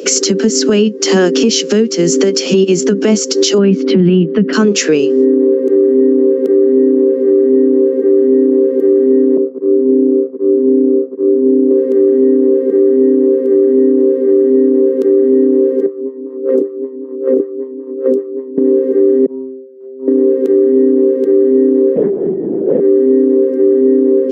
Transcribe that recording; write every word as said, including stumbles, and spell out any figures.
to persuade Turkish voters that he is the best choice to lead the country.